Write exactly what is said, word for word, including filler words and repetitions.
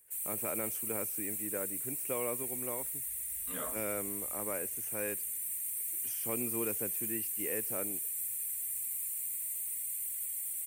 An der anderen Schule hast du irgendwie da die Künstler oder so rumlaufen. Ja. Ähm, aber es ist halt schon so, dass natürlich die Eltern